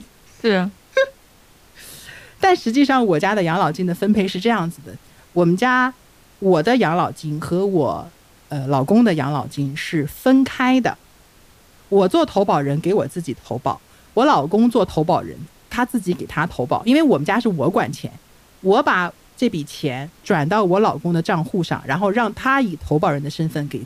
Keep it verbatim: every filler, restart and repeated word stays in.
是。但实际上我家的养老金的分配是这样子的，我们家我的养老金和我呃老公的养老金是分开的，我做投保人给我自己投保，我老公做投保人他自己给他投保，因为我们家是我管钱，我把这笔钱转到我老公的账户上，然后让他以投保人的身份给